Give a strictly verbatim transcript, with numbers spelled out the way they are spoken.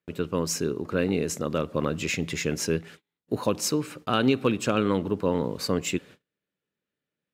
Komitet Pomocy Ukrainie jest nadal ponad dziesięć tysięcy uchodźców, a niepoliczalną grupą są ci,